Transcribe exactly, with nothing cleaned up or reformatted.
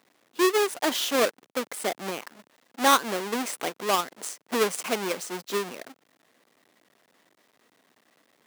He was a short, thick-set man, not in the least like Lawrence, who was ten years his junior.